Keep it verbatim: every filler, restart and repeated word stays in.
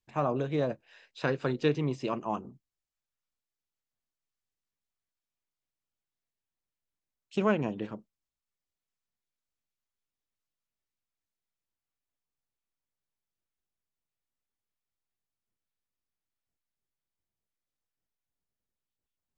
ถ้าเราเลือกที่จะใช้เฟอร์นิเจอร์ที่มีสีอ่อนๆคิดว่ายังไงดีครับ